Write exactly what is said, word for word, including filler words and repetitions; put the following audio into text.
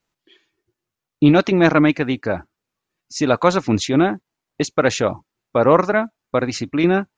I no tinc més remei que dir que, si la cosa funciona, és per això, per ordre, per disciplina